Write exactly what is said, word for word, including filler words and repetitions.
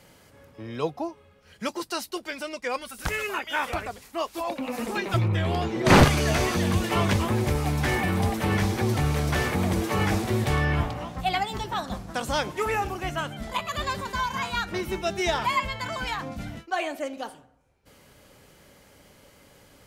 ¿Loco? ¿Loco estás tú pensando que vamos a hacer una familia? Suéltame. No, no, suéltame, te odio. El laberinto del fauno. Tarzán. Lluvia de hamburguesas. Rescatando al soldado Ryan. Mi simpatía. Legalmente rubia. Váyanse de mi casa.